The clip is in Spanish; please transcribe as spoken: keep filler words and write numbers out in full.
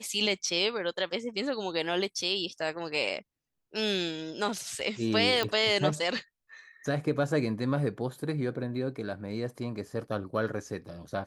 sí le eché, pero otras veces pienso como que no le eché y está como que, mm, no sé, Sí, puede, es que, puede no ¿sabes? ser. ¿Sabes qué pasa? Que en temas de postres yo he aprendido que las medidas tienen que ser tal cual receta. O sea,